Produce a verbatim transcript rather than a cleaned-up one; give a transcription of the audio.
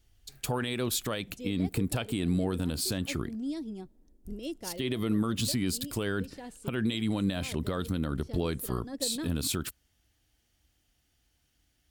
tornado strike in Kentucky in more than a century. State of emergency is declared. one hundred eighty-one National Guardsmen are deployed for in a search.